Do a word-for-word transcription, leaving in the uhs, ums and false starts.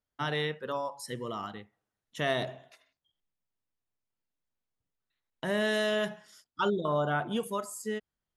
però sai volare. Cioè, eh, allora, io forse